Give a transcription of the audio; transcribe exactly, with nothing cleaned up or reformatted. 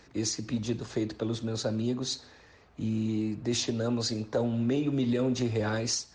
esse pedido feito pelos meus amigos e destinamos então meio milhão de reais